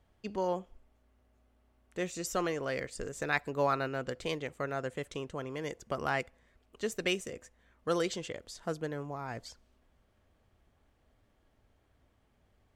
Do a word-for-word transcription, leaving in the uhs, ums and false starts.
people, there's just so many layers to this, and I can go on another tangent for another fifteen, twenty minutes, but like just the basics. Relationships, husband and wives.